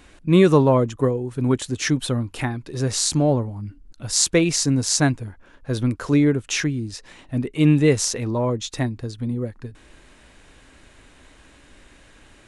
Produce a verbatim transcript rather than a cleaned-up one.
Near the large grove in which the troops are encamped is a smaller one. A space in the center has been cleared of trees, and in this a large tent has been erected.